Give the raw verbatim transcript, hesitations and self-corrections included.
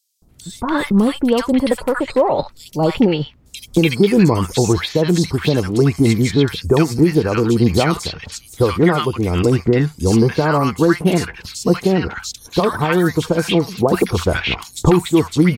but might be open to the perfect role, like me. In a given month, over seventy percent of LinkedIn users don't visit other leading job sites. So if you're not looking on LinkedIn, you'll miss out on great candidates like Sandra. Start hiring professionals like a professional. Post your free